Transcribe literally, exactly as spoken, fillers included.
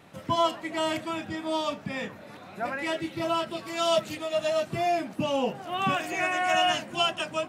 Bottica del Colle Piemonte, perché ha dichiarato che oggi non aveva tempo per venire a vedere la squadra.